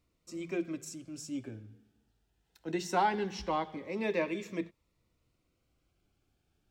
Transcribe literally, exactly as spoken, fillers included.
siegelt mit sieben Siegeln. Und ich sah einen starken Engel, der rief mit